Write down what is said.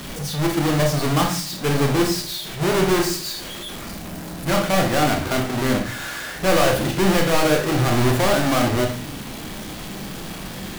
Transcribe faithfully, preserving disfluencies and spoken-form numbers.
Das wird für was du so machst, wenn du bist, wo du bist. Ja klar, gerne, kein Problem. Ja Leute, ich bin hier gerade in Hannover in meinem Hof.